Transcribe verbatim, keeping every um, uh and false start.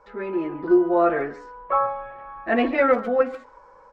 Mediterranean blue waters, and I hear a voice